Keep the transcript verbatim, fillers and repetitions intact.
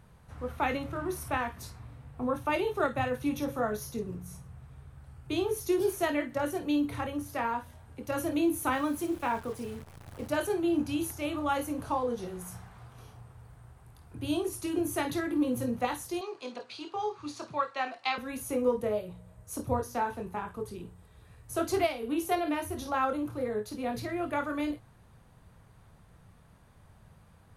we're fighting for respect, and we're fighting for a better future for our students. Being student-centered doesn't mean cutting staff. It doesn't mean silencing faculty. It doesn't mean destabilizing colleges. Being student-centered means investing in the people who support them every single day, support staff and faculty. So today, we send a message loud and clear to the Ontario government